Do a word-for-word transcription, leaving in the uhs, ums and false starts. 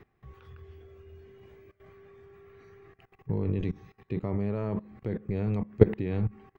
Oh, ini di, di kamera backnya ngeback dia.